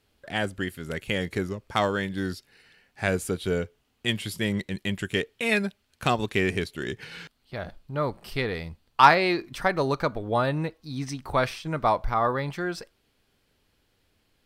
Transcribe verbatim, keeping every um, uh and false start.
as brief as I can, because Power Rangers has such a interesting and intricate and complicated history. Yeah, no kidding. I tried to look up one easy question about Power Rangers.